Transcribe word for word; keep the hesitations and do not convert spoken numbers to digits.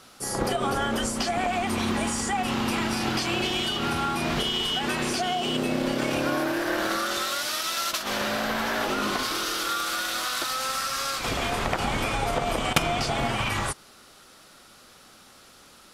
Don't understand, they say it's me, and I say